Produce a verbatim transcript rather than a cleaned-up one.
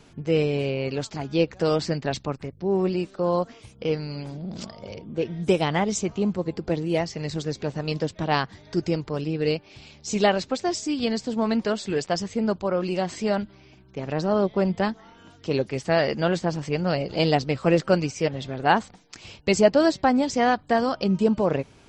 de los trayectos en transporte público, eh, de, de ganar ese tiempo que tú perdías en esos desplazamientos para tu tiempo libre. Si la respuesta es sí y en estos momentos lo estás haciendo por obligación, te habrás dado cuenta que lo que está, no lo estás haciendo en, en las mejores condiciones, ¿verdad? Pese a todo, España se ha adaptado en tiempo récord.